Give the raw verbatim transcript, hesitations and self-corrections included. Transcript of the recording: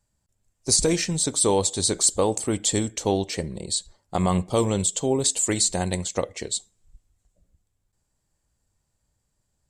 The station's exhaust is expelled through two tall chimneys, among Poland's tallest free-standing structures.